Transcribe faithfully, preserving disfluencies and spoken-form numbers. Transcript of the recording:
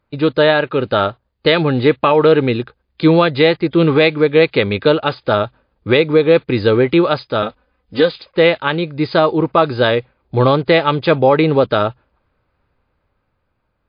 ज्यो तयार करता तें म्हणजे पावडर मिल्क किंवा जे तितून वेगवेगळे कॅमिकल आसता, वेगवेगळे प्रिझर्वेटीव आसता, जस्ट ते आनीक दिसा उरपाक जाय म्हणून ते आमच्या बॉडीन वता